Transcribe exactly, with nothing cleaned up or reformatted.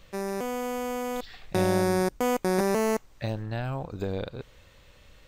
And, and now the